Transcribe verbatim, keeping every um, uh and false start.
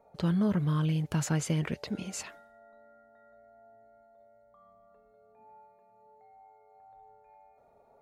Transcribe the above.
tuon normaaliin tasaiseen rytmiinsä.